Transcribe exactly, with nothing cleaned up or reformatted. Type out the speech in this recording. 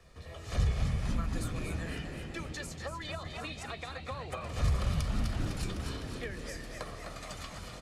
Not this one either. Dude, just hurry up, please. I gotta go. Here it is.